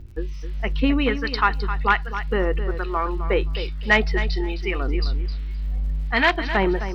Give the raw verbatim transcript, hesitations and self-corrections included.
A kiwi is a type of flightless bird with a long beak, native to New Zealand. Another famous